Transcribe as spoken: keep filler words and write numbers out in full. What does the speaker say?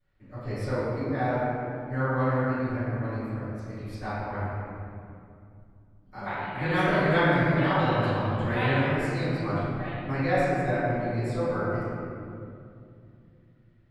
Okay, so you have you're a runner and you have your running friends and you stop running. Uh, Right, are you're you not you're still not gonna hang out with them as much, right? You're not Right, gonna see them as much. right. My guess is that when you get sober, it's